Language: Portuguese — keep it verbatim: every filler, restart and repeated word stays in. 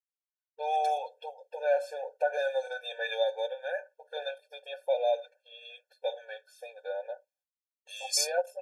Tu, tu, tu ganhasse, tá ganhando uma graninha melhor agora, né? Porque eu lembro que tu tinha falado que tu tava meio que sem grana. Porque Isso. assim,